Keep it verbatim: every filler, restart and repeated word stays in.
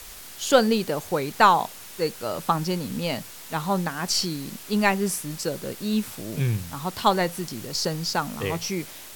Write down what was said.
顺利的回到这个房间里面，然后拿起应该是死者的衣服、嗯、然后套在自己的身上，然后去